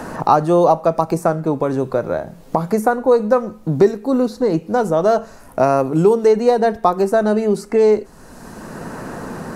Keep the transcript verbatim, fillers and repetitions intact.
आज जो आपका पाकिस्तान के ऊपर जो कर रहा है, पाकिस्तान को एकदम बिल्कुल उसने इतना ज़्यादा लोन दे दिया दैट पाकिस्तान अभी उसके